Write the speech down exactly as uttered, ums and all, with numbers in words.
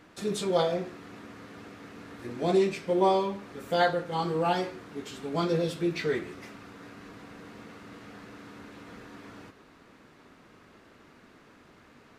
tenths away, and one inch below the fabric on the right, which is the one that has been treated.